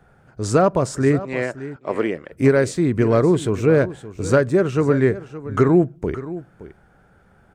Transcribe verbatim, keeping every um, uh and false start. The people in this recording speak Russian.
за последнее время. И Россия, и Беларусь уже задерживали группы